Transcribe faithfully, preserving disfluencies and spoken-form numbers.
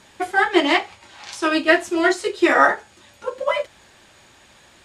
for a minute so it gets more secure. But boy,